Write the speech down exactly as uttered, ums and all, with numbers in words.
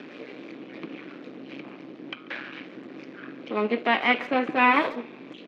Gonna get that excess out.